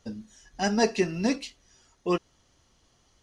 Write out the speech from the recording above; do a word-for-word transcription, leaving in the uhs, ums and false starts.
Am akken nekk, ur